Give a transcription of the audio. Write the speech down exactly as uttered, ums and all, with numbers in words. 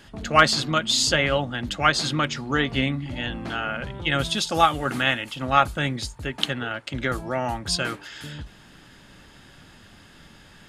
twice as much sail and twice as much rigging, and uh, you know, it's just a lot more to manage and a lot of things that can uh, can go wrong. So